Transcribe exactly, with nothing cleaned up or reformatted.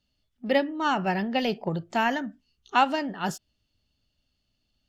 பிரம்மா வரங்களை கொடுத்தாலும் அவன் அஸ்